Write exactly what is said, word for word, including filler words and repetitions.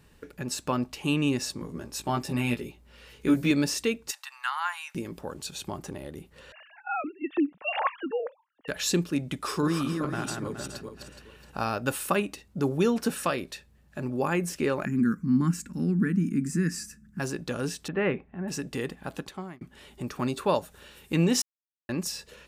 and spontaneous movement, spontaneity. It would be a mistake to deny the importance of spontaneity. Simply decree mass movement. Uh, the fight, the will to fight, and wide-scale anger must already exist, as it does today, and as it did at the time in twenty twelve. In this sense,